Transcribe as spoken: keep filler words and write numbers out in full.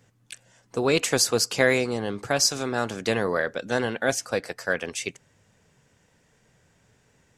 The waitress was carrying an impressive amount of dinnerware, but then an earthquake occurred and she